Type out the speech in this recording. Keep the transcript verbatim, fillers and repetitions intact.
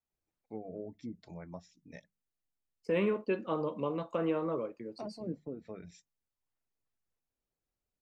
大きいと思いますね。専用って、あの、真ん中に穴が開いてるやつあ、ですよね。そうです、そうです、そうです。